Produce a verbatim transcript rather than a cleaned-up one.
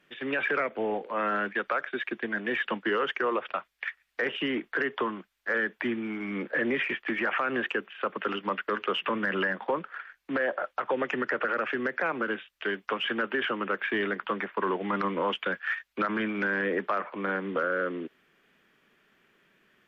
σε μια σειρά από ε, διατάξεις και την ενίσχυση των ποιός και όλα αυτά. Έχει τρίτον ε, την ενίσχυση της διαφάνειας και της αποτελεσματικότητας των ελέγχων, με, ακόμα και με καταγραφή με κάμερες των συναντήσεων μεταξύ ελεγκτών και φορολογουμένων, ώστε να μην ε, υπάρχουν ε, ε,